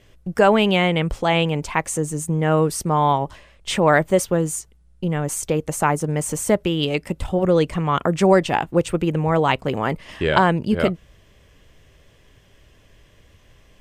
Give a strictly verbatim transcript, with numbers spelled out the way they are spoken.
going in and playing in Texas is no small chore. If this was, you know, a state the size of Mississippi, it could totally come on, or Georgia, which would be the more likely one. Yeah, um, you yeah. could